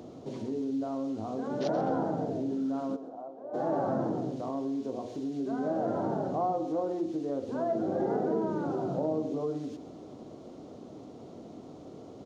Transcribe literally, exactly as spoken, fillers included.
वृंदावन धाम वृंदावन स्वामी तो भक्तवृंद की है। All glory to their Swami, all glory